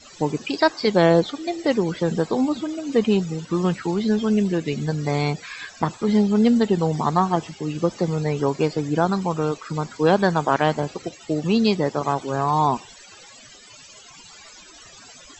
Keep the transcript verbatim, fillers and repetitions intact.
거기 피자집에 손님들이 오시는데 너무 손님들이 뭐 물론 좋으신 손님들도 있는데 나쁘신 손님들이 너무 많아가지고 이것 때문에 여기에서 일하는 거를 그만둬야 되나 말아야 되나 꼭 고민이 되더라고요.